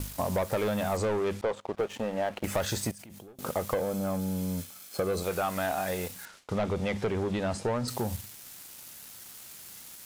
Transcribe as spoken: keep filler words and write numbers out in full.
batalióne Azov je to skutočne nejaký fašistický pluk, ako o ňom sa dozvedáme aj tu od niektorých ľudí na Slovensku?